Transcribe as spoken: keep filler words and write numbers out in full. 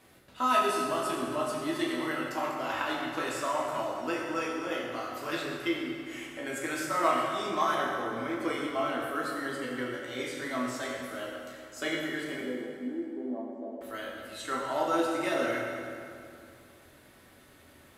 Hi, this is Munson with Munson Music, and we're going to talk about how you can play a song called Lick, Lick, Lick by Pleasure P. And it's going to start on an E minor chord. When we play E minor, first finger is going to go to the A string on the second fret. Second finger is going to go to the E string on the second fret. If you strum all those together,